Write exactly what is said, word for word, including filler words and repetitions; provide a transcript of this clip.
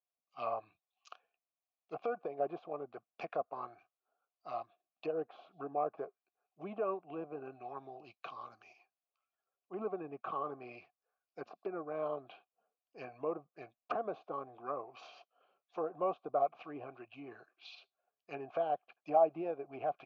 Um, the third thing, I just wanted to pick up on um, Derek's remark that we don't live in a normal economy. We live in an economy that's been around and, motiv- and premised on growth for at most about three hundred years. And in fact, the idea that we have to